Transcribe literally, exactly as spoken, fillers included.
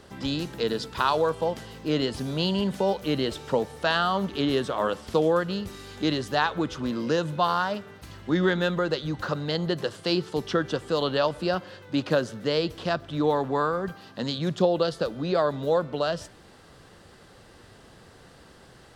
deep, it is powerful, it is meaningful, it is profound, it is our authority, it is that which we live by. We remember that you commended the faithful church of Philadelphia because they kept your word, and that you told us that we are more blessed